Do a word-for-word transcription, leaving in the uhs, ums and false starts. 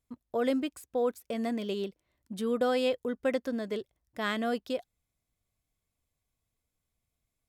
Olympic sports എന്ന നിലയിൽ ജൂഡോയെ ഉൾപ്പെടുത്തുന്നതിൽ കാനോയ്ക്ക്